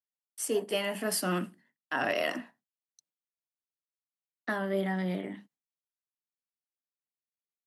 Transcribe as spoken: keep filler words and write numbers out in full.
Sí, tienes razón. A ver, a ver, a ver.